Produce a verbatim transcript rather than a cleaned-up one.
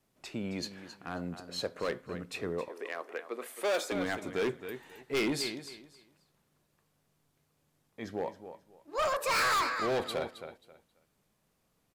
tease and separate the material of the outlet. But the first thing we have to do is is what? Water. Water.